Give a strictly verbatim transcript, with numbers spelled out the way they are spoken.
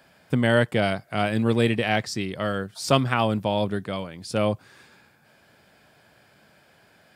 America uh, and related to Axie are somehow involved or going. So